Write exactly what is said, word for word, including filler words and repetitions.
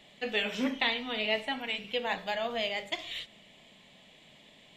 বেরোনোর টাইম হয়ে গেছে, আমার এদিকে ভাত বাড়াও হয়ে গেছে।